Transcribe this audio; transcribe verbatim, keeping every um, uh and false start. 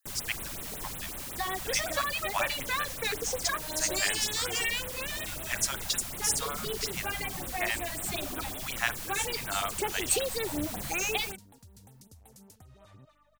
This is not even getting faster. This is just and so it just so and we have this in our relationship.